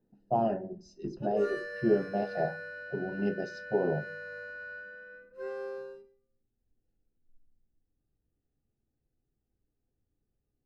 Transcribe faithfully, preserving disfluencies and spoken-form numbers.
Science is made of pure matter that will never spoil.